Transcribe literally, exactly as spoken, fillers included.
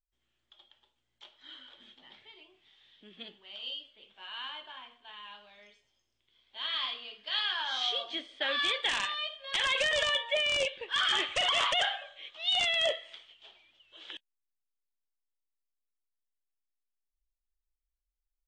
Not fitting. Wait, say bye-bye, flowers. There you go. She just so bye, did that. Bye, and I got it on tape. Yes!